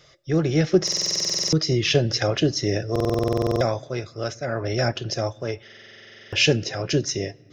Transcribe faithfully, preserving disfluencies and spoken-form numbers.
尤里耶夫斯基圣乔治节，俄教会和塞尔维亚正教会圣乔治节。